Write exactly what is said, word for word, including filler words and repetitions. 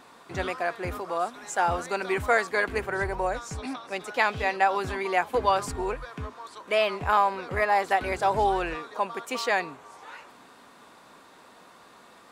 in Jamaica to play football. So I was going to be the first girl to play for the Reggae Boys. Went to Campion, that wasn't really a football school. Then um, realized that there's a whole competition